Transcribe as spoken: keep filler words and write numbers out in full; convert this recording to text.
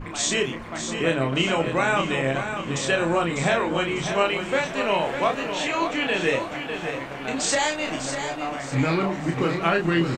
City. You know, Nino Brown there, instead of running heroin, he's running fentanyl while the children are there. Insanity. Now, let me, because I raised